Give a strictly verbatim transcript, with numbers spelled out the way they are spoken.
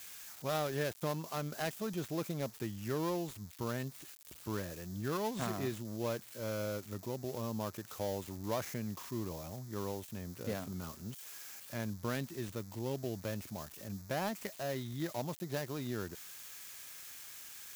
Wow, yeah. So I'm I'm actually just looking up the Urals Brent spread, and Urals uh-huh. is what uh, the global oil market calls Russian crude oil. Urals named uh, yeah. for the mountains, and Brent is the global benchmark. And back a year, almost exactly a year ago,